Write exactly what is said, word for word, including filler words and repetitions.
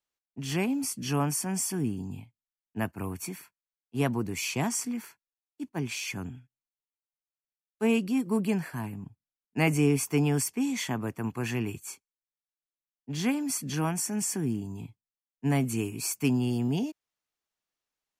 Джеймс Джонсон Суини. Напротив, я буду счастлив и польщен. Пегги Гугенхайм. Надеюсь, ты не успеешь об этом пожалеть. Джеймс Джонсон Суини. Надеюсь, ты не имеешь